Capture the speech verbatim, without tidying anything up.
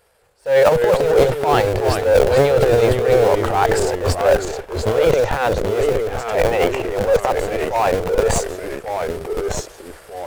So unfortunately what you find is that when you're doing these ring rock cracks, is that the leading hand using this technique, it works absolutely fine, but this